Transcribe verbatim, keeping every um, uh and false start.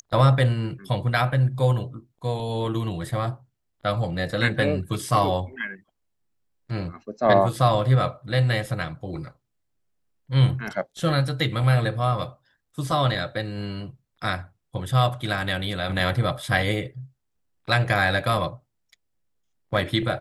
แต่ว่าเป็นของคุณดาฟเป็นโกหนูโกลูหนูใช่ปะแต่ผมเนี่ยจะเล่นเป็นอ่าทั้งทั้งฟุตซอล หญิงทั้งชายเลยอืมอ่าฟุตซอลเป็นฟุตซอลที่แบบเล่นในสนามปูนอ่ะอืมอ่าครับช่วงนั้นจะติดมากๆเลยเพราะว่าแบบฟุตซอลเนี่ยเป็นอ่ะผมชอบกีฬาแนวนี้อยู่แล้วแนวที่แบบใช้ร่างกายแล้วก็แบบไหวพริบอ่ะ